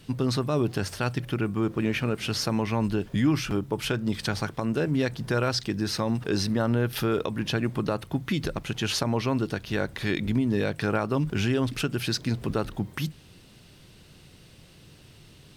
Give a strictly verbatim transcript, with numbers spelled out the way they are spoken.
kompensowały te straty, które były poniesione przez samorządy już w poprzednich czasach pandemii, jak i teraz, kiedy są zmiany w obliczeniu podatku P I T, a przecież samorządy takie jak gminy, jak Radom żyją przede wszystkim z podatku P I T.